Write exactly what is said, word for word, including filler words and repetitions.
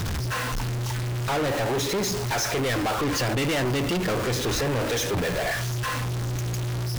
Hala eta guztiz, azkenean bakoitza bere aldetik aurkeztu zen hauteskundetara.